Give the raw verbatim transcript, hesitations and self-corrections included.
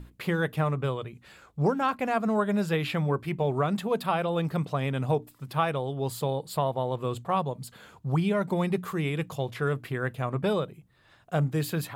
peer accountability. We're not going to have an organization where people run to a title and complain and hope the title will sol- solve all of those problems. We are going to create a culture of peer accountability. And this is